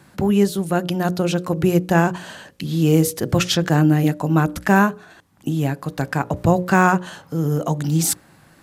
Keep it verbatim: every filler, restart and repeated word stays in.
z uwagi na to, że kobieta jest postrzegana jako matka, jako taka opoka, ognisko.